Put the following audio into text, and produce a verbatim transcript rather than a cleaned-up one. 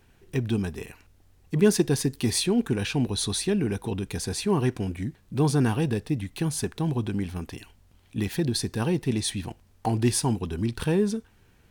hebdomadaire? Eh bien, c'est à cette question que la Chambre sociale de la Cour de cassation a répondu dans un arrêt daté du quinze septembre deux mille vingt et un. Les faits de cet arrêt étaient les suivants. En décembre deux mille treize,